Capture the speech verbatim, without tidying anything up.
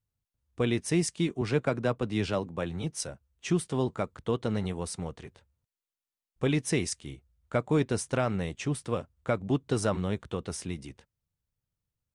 Полицейский уже когда подъезжал к больнице, чувствовал, как кто-то на него смотрит. Полицейский, какое-то странное чувство, как будто за мной кто-то следит.